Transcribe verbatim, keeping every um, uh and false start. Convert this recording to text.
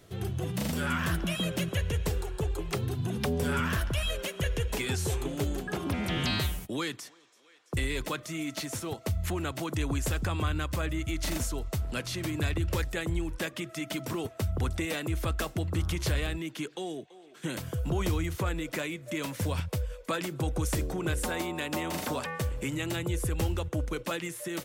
Wait, eh kwati ichiso funa bode wisaka mana pali ichiso ngachibi nalikwata nyuta kitiki bro potea nifaka popi kicha yaniki oh mbuyo ifanika idemfwa pali boko sikuna saina nemfwa inyanganyise monga pupwe pali safe